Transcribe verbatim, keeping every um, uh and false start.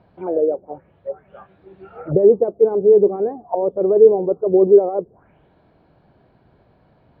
मिल जाएगी आपको। दिल्ली चैप के नाम से ये दुकान है और सरवरी मोहम्मद का बोर्ड भी लगा है।